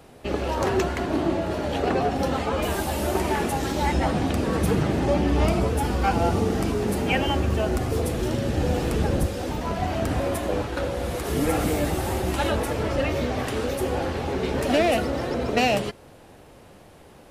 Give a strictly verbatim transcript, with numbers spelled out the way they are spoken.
Yan ang picture. Ano? Be. Be.